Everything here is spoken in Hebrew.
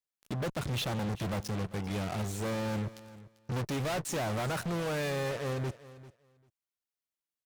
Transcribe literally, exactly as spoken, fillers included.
כי בטח משם המוטיבציה לא תגיע. אז מוטיבציה, ואנחנו